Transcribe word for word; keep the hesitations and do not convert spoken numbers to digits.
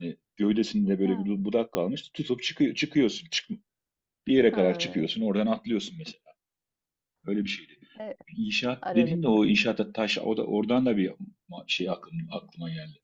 Hani gövdesinde böyle Ha. bir budak kalmış. Tutup çıkıyor, çıkıyorsun. Çık, bir yere kadar Ha. çıkıyorsun. Oradan atlıyorsun mesela. Öyle bir şeydi. Evet, İnşaat dedin de o aradım. inşaatta taş o da oradan da bir ma- şey aklım, aklıma geldi.